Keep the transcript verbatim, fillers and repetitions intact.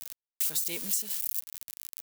Forstemmelse.